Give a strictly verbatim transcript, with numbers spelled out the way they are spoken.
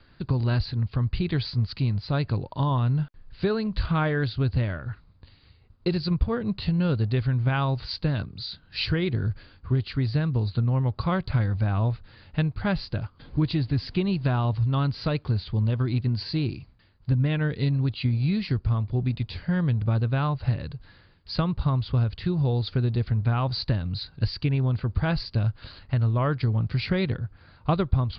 lesson from Peterson Ski and Cycle on filling tires with air. It is important to know the different valve stems, Schrader, which resembles the normal car tire valve, and Presta, which is the skinny valve non-cyclists will never even see. The manner in which you use your pump will be determined by the valve head. Some pumps will have two holes for the different valve stems, a skinny one for Presta and a larger one for Schrader. Other pumps